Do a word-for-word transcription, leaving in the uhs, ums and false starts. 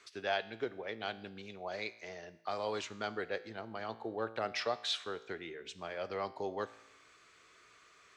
to that in a good way, not in a mean way. And I'll always remember that, you know, my uncle worked on trucks for thirty years. My other uncle worked